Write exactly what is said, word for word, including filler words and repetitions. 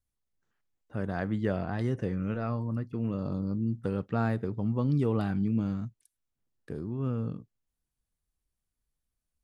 Thời đại bây giờ ai giới thiệu nữa đâu, nói chung là tự apply tự phỏng vấn vô làm, nhưng mà kiểu ờ,